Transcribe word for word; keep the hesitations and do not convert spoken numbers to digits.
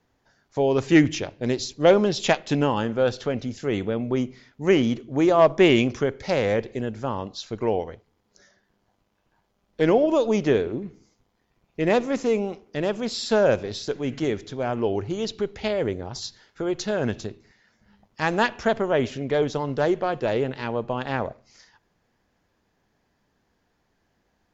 for the future. And it's Romans chapter nine, verse twenty-three, when we read, we are being prepared in advance for glory. In all that we do, in everything, in every service that we give to our Lord, he is preparing us for eternity. And that preparation goes on day by day and hour by hour.